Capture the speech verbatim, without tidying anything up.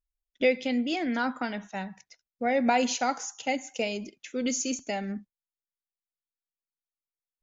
There can be a knock-on effect, whereby shocks cascade through the system.